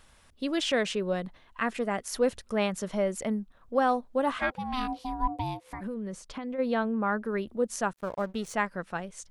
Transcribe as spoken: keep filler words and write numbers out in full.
He was sure she would, after that swift glance of his, and, well, what a happy man he would be for whom this tender young Marguerite would suffer or be sacrificed.